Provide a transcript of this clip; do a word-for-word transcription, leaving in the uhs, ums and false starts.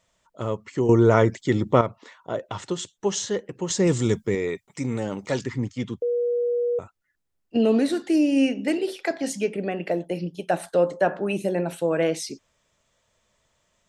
α, πιο light κλπ. Α, αυτός πώς, ε, πώς έβλεπε την ε, καλλιτεχνική του Νομίζω ότι δεν είχε κάποια συγκεκριμένη καλλιτεχνική ταυτότητα που ήθελε να φορέσει.